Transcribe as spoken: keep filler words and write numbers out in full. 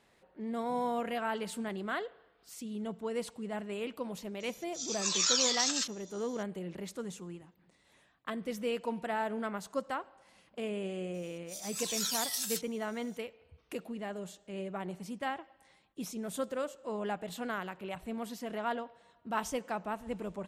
No regales un animal si no puedes cuidar de él como se merece durante todo el año y sobre todo durante el resto de su vida. Antes de comprar una mascota, eh, hay que pensar detenidamente qué cuidados eh, va a necesitar y si nosotros o la persona a la que le hacemos ese regalo va a ser capaz de proporcionar